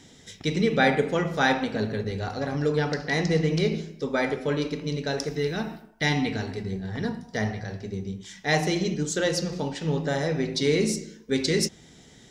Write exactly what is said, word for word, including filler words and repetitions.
कितनी, by default five निकाल कर देगा। अगर हम लोग यहाँ पर टेन दे देंगे तो बाय डिफॉल्ट ये कितनी निकाल के देगा, टेन निकाल के देगा, है ना, टेन निकाल के दे दी। ऐसे ही दूसरा इसमें फंक्शन होता है विच इज विच इज